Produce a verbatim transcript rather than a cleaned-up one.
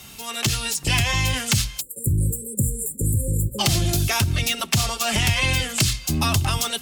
Wanna do is dance. Oh, got me in the palm of her hands. All I wanna